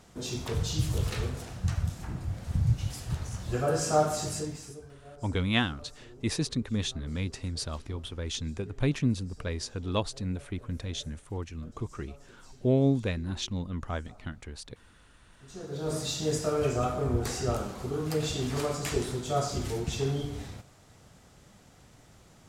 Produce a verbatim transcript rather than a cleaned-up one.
On going out, the Assistant Commissioner made to himself the observation that the patrons of the place had lost in the frequentation of fraudulent cookery all their national and private characteristics.